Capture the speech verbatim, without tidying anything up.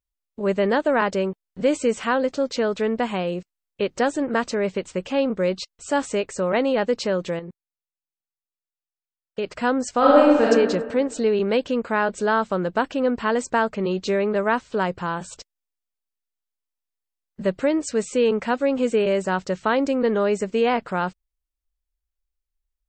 With another adding, "This is how little children behave. It doesn't matter if it's the Cambridge, Sussex or any other children." It comes following footage of Prince Louis making crowds laugh on the Buckingham Palace balcony during the R A F flypast. The prince was seen covering his ears after finding the noise of the aircraft.